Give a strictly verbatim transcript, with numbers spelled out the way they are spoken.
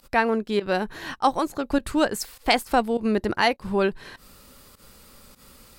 gang und gäbe. Auch unsere Kultur ist fest verwoben mit dem Alkohol.